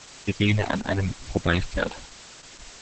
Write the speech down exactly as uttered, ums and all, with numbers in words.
Sirene an einem vorbeifährt.